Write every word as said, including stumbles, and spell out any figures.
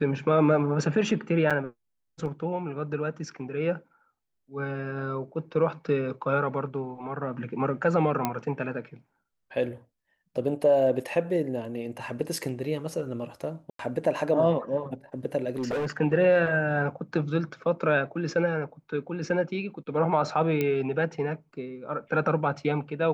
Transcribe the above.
مش ما, ما ما بسافرش كتير يعني. زرتهم لغايه دلوقتي اسكندريه، و- وكنت رحت القاهره برضو مره قبل كده، مره كذا مره، مرتين ثلاثه كده. حلو. طب انت بتحب يعني انت حبيت اسكندريه مثلا لما رحتها، وحبيتها لحاجه اه معينه اه ولا حبيتها لاجل بس البحر؟ اسكندريه أنا كنت فضلت فتره، كل سنه أنا كنت كل سنه تيجي كنت بروح مع اصحابي نبات هناك ثلاث اربع ايام كده،